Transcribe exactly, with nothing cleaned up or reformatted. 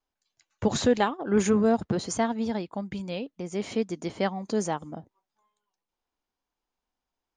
Pour cela, le joueur peut se servir et combiner les effets des différentes armes.